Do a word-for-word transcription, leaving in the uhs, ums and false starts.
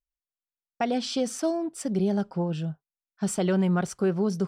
Палящее солнце грело кожу, а соленый морской воздух